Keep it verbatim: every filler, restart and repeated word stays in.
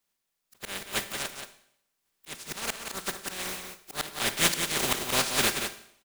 Like, it's not a perfect thing, right? I do think it would have busted it